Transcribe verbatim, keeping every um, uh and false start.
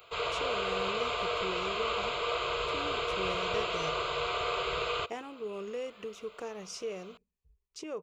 Atye ka neno lee kitweyo woko tye ocwe adada en olwongo lee ducu karacel ci